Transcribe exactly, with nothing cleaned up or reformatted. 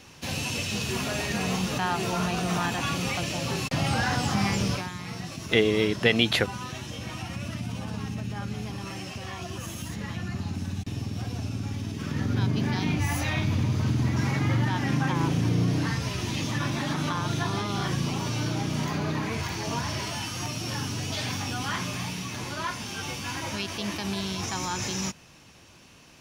Tao, may lumarating pagkakas. Eh, the nicho. Madami na naman guys. Sabi guys. Daming tao. Nakakapon. Waiting kami, tawagin nyo.